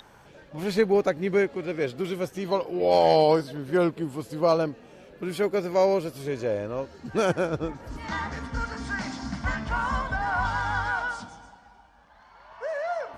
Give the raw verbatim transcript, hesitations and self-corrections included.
Bo wcześniej było tak niby, kurde, wiesz, duży festiwal, wow, jesteśmy wielkim festiwalem. Potem się okazywało, że co się dzieje, no.